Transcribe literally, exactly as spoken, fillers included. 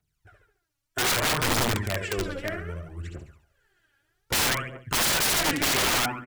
I watched so many cat shows, I can't remember which one. But,